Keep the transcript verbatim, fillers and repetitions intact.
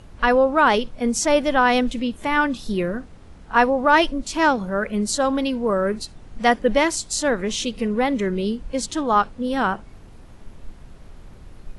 I will write and say that I am to be found here. I will write and tell her in so many words that the best service she can render me is to lock me up.